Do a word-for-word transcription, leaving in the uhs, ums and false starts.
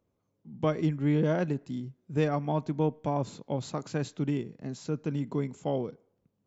But in reality there are multiple paths of success today and certainly going forward